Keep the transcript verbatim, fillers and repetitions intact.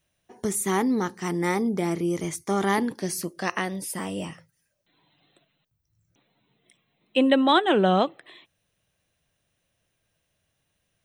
Pesan makanan dari restoran kesukaan saya. In the monologue,